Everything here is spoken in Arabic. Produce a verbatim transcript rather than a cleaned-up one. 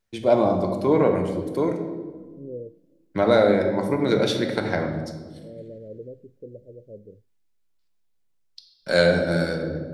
مش بقى انا دكتور ولا مش دكتور؟ ماشي. ما لا المفروض ما تبقاش ليك في الحيوانات. أنا معلوماتي في كل حاجة حاضرة. آه